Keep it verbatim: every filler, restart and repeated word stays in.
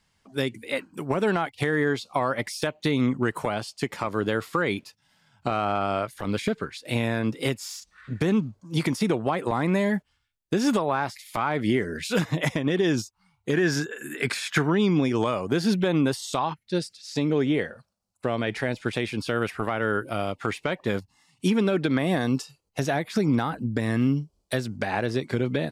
they it, whether or not carriers are accepting requests to cover their freight uh, from the shippers. And it's been, you can see the white line there. This is the last five years, and it is it is extremely low. This has been the softest single year from a transportation service provider uh, perspective, even though demand has actually not been as bad as it could have been.